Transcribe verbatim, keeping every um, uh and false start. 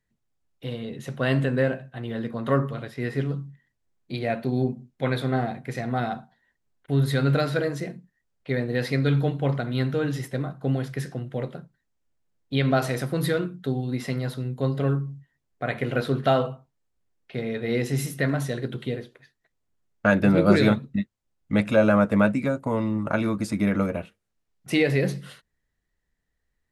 eh, se puede entender a nivel de control, por así decirlo, y ya tú pones una que se llama función de transferencia, que vendría siendo el comportamiento del sistema, cómo es que se comporta, y en base a esa función tú diseñas un control para que el resultado que de ese sistema sea el que tú quieres, pues. Ah, Es muy entiendo. curioso. Básicamente mezcla la matemática con algo que se quiere lograr. Sí, así es.